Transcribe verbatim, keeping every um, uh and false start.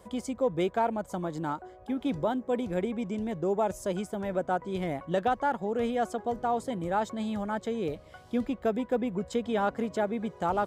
किसी को बेकार मत समझना, क्योंकि बंद पड़ी घड़ी भी दिन में दो बार सही समय बताती है। लगातार हो रही असफलताओं से निराश नहीं होना चाहिए, क्योंकि कभी कभी गुच्छे की आखिरी चाबी भी ताला